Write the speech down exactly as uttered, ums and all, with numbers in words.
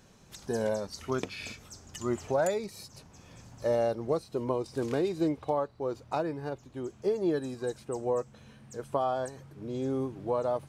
the switch replaced. And what's the most amazing part was I didn't have to do any of these extra work if I knew what I've